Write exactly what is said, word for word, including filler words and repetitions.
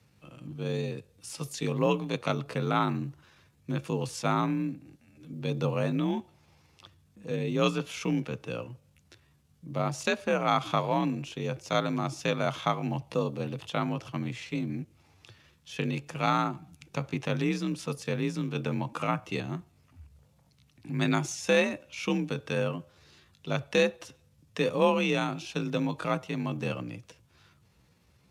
וסוציולוג וכלכלן מפורסם בדורנו, יוזף שומפטר. בספר האחרון שיצא למעשה לאחר מותו ב-אלף תשע מאות חמישים, שנקרא קפיטליזם, סוציאליזם ודמוקרטיה, מנסה שומפטר לתת תיאוריה של דמוקרטיה מודרנית.